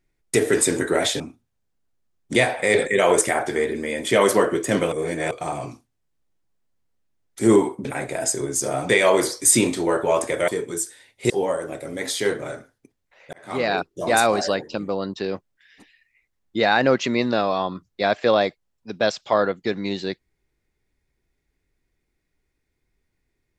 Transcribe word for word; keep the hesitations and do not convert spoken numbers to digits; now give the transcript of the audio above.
difference in progression. Yeah, it, it always captivated me. And she always worked with Timberland, you know, um, who I guess it was, uh, they always seemed to work well together. It was his or like a mixture, but that combo Yeah, yeah, I always liked inspired me. Timbaland too. Yeah, I know what you mean though. Um, yeah, I feel like the best part of good music